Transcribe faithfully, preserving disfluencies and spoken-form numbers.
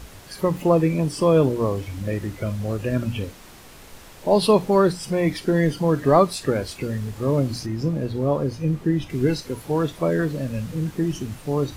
from flooding and soil erosion may become more damaging. Also, forests may experience more drought stress during the growing season, as well as increased risk of forest fires and an increase in forest